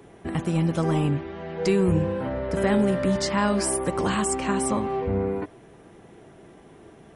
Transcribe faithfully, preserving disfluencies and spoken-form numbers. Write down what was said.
At the end of the lane, Dune, the family beach house, the glass castle.